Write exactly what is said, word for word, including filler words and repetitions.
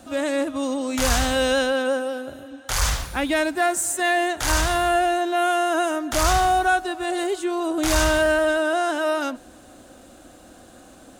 ببویم. اگر دست علم دارد بجویم،